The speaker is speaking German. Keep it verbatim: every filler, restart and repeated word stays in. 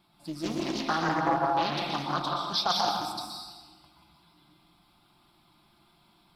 Sie sehen die spannende Wahl von Gott geschaffen ist.